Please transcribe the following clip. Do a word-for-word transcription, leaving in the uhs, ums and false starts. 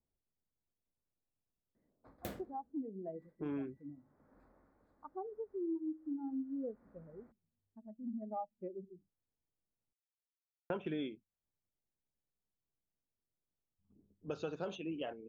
Good afternoon, ladies and mm. gentlemen. one hundred ninety-nine years ago, as I didn't hear last year, it was... ما تفهمش ليه؟ بس ما تفهمش ليه يعني